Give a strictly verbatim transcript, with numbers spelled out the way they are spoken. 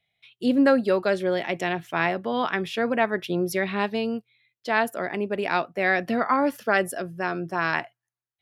Even though yoga is really identifiable, I'm sure whatever dreams you're having, Jess, or anybody out there, there are threads of them that